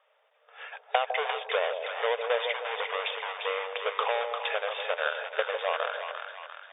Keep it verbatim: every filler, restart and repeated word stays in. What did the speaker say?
After his death, Northwestern University named the Colm Tennis Center in his honor.